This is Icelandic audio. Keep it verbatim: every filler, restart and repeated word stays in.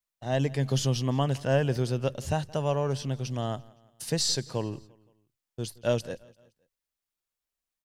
það er líka einhver svona mannlegt eðli, þú veist, þetta, þetta var orðið svona eitthvað svona physical, þú veist, eða,